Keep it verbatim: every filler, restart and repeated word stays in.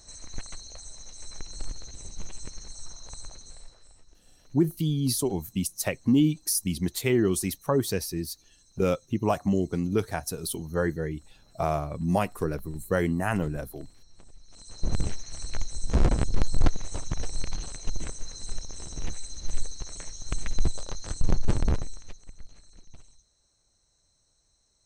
With these sort of these techniques, these materials, these processes that people like Morgan look at at a sort of very, very uh, micro level, very nano level.